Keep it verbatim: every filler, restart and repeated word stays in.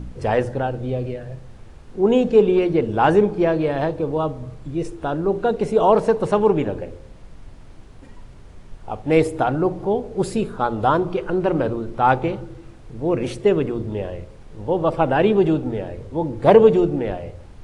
जायज़ करार दिया गया है, उन्हीं के लिए ये लाजिम किया गया है कि वो अब इस ताल्लुक़ का किसी और से तसव्वुर भी न करें, अपने इस ताल्लुक़ को उसी ख़ानदान के अंदर महदूद, ताकि वो रिश्ते वजूद में आए, वो वफादारी वजूद में आए, वो घर वजूद में आए,